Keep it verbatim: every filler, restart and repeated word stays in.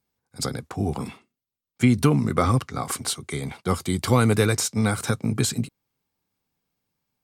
an seine Poren. Wie dumm, überhaupt laufen zu gehen, doch die Träume der letzten Nacht hatten bis in die